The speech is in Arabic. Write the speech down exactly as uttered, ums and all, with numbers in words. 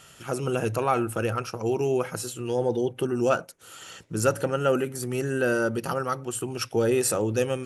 الحزم اللي هيطلع الفريق عن شعوره ويحسسه ان هو مضغوط طول الوقت، بالذات كمان لو ليك زميل آه، بيتعامل معاك باسلوب مش كويس او دايما